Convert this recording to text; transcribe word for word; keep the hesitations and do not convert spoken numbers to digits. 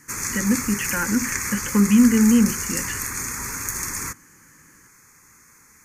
der Mitgliedstaaten das Thrombin genehmigt wird.